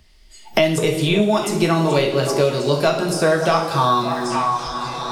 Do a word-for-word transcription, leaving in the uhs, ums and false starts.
And if you want to get on the wait list, go to look up and serve dot com.